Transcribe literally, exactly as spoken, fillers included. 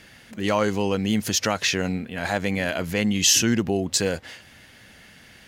the oval and the infrastructure and, you know, having a, a venue suitable to